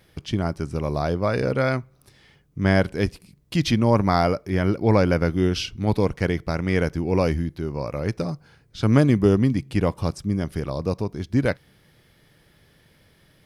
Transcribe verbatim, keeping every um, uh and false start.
csinált ezzel a Livewire-rel, mert egy kicsi, normál, ilyen olajlevegős motorkerékpár méretű olajhűtő van rajta, és a menüből mindig kirakhatsz mindenféle adatot, és direkt